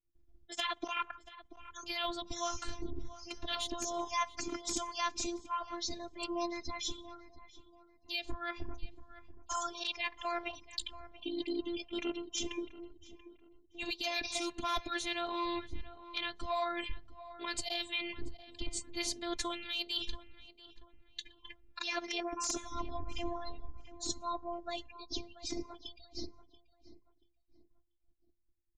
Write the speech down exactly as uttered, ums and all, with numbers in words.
Get on the walk, touch the wall, so we have two farmers in a big man attached. Get for him, oh, he got Stormy. You get two poppers in a home, in a car. Once Evan gets this built to a ninety. Yeah, we get a small ball, we get one small ball like this.